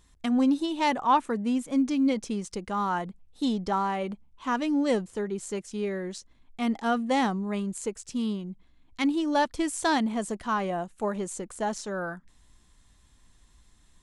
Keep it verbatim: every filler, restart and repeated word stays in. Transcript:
And when he had offered these indignities to God, he died, having lived thirty-six years, and of them reigned sixteen. And he left his son Hezekiah for his successor.